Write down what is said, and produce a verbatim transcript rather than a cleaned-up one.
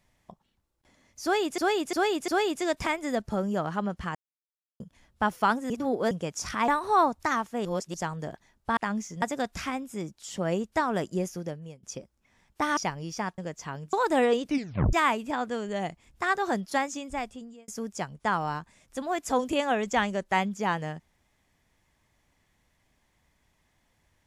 所以所以所以所以这个摊子的朋友，他们爬把房子一度稳给拆，然后大费周章的把当时把这个摊子垂到了耶稣的面前。大家想一下那个场景，所有的人一定吓一跳，对不对？大家都很专心在听耶稣讲道啊，怎么会从天而降一个担架呢？